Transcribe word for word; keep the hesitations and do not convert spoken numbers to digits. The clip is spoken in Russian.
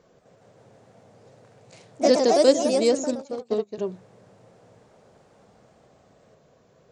дтп с известным тиктокером